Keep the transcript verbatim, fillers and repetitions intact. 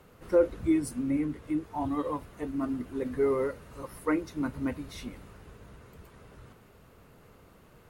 The method is named in honor of Edmond Laguerre, a French mathematician.